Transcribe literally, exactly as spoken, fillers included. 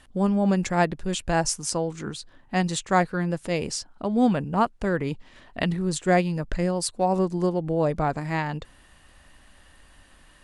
One woman tried to push past the soldiers and to strike her in the face, a woman not thirty, and who was dragging a pale, squalid little boy by the hand.